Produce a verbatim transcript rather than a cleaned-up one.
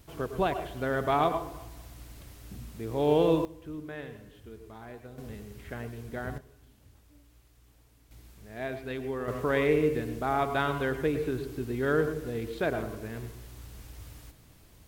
perplexed thereabout, behold, two men stood by them in shining garments. And as they were afraid and bowed down their faces to the earth, they said unto them,